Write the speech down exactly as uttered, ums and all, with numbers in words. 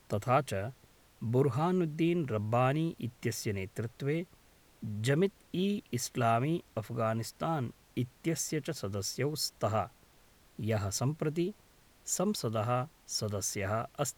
तथा च बुर्हानुद्दीन् रब्बानी इत्यस्य नेतृत्वे जमित् ई इस्लामी अफ्गानिस्तान् इत्यस्य च सदस्यौ स्तः, यः सम्प्रति संसदः सदस्यः अस्ति।